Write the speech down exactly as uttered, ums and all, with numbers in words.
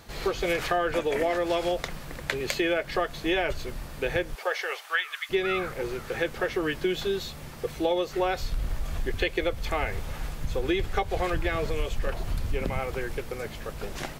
person in charge of the water level. And you see that truck's, yeah, it's, the head pressure is great in the beginning. As it, the head pressure reduces, the flow is less, you're taking up time. So leave a couple hundred gallons in those trucks, get them out of there, get the next truck in.